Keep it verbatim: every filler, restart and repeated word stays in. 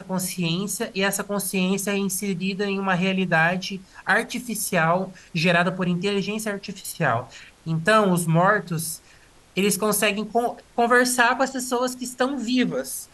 consciência e essa consciência é inserida em uma realidade artificial gerada por inteligência artificial. Então, os mortos, eles conseguem con- conversar com as pessoas que estão vivas.